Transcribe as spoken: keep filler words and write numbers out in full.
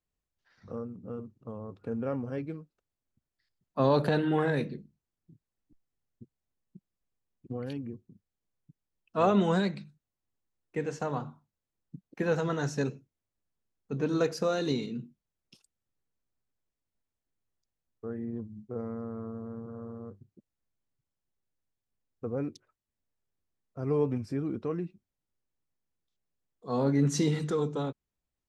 آه، آه، آه، كان بيلعب مهاجم. اه كان مهاجم. مهاجم. اه طيب. مهاجم. كده سبعة. كده ثمان أسئلة. فاضل لك سؤالين. طيب آه، طب هل هل هو جنسيته إيطالي؟ اه جنسيته إيطالي.